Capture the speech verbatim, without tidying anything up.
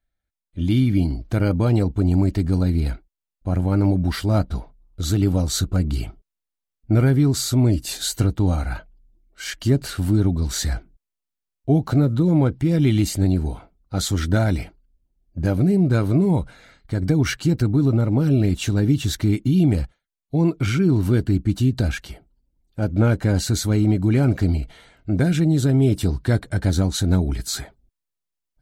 Ливень тарабанил по немытой голове, по рваному бушлату заливал сапоги. Норовил смыть с тротуара. Шкет выругался. Окна дома пялились на него, осуждали. Давным-давно, когда у Шкета было нормальное человеческое имя, он жил в этой пятиэтажке. Однако со своими гулянками даже не заметил, как оказался на улице.